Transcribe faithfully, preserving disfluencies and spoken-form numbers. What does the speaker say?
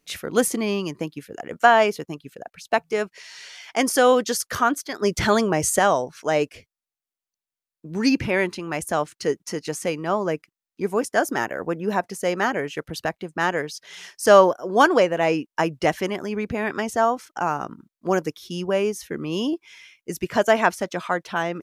for listening, and thank you for that advice, or thank you for that perspective. And so just constantly telling myself, like reparenting myself to to just say, no, like your voice does matter. What you have to say matters. Your perspective matters. So one way that I I definitely reparent myself, um, one of the key ways for me, is because I have such a hard time